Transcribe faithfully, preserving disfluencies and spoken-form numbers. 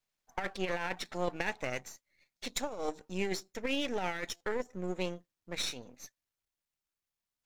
archaeological methods, Kitov used three large earth-moving machines.